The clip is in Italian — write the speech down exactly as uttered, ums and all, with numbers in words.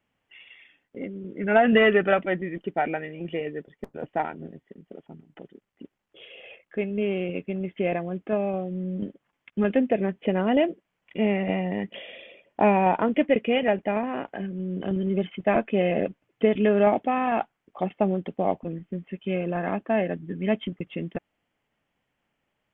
in, in olandese, però poi ti, ti parlano in inglese perché lo sanno, nel senso lo sanno un po' tutti. Quindi, quindi sì, era molto, mm, molto internazionale, eh, eh, anche perché in realtà ehm, è un'università che per l'Europa costa molto poco, nel senso che la rata era di duemilacinquecento